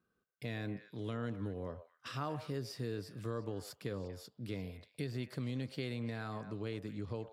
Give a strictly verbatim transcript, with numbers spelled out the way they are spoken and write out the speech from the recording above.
and learned more, how has his verbal skills gained? Is he communicating now the way that you hoped?